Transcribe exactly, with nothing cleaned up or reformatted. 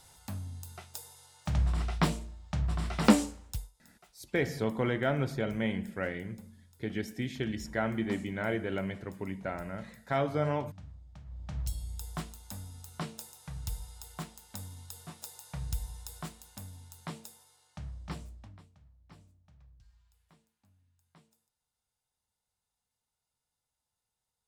Spesso collegandosi al mainframe, che gestisce gli scambi dei binari della metropolitana, causano